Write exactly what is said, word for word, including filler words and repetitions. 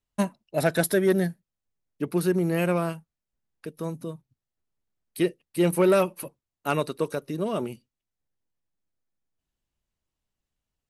La sacaste bien. eh. Yo puse Minerva. Qué tonto. ¿Quién, quién fue la... fa- Ah, no, te toca a ti, ¿no? A mí.